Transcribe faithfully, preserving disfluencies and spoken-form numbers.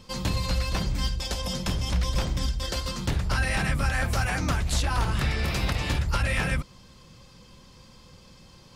Ale, ale, fare, fare, marcia.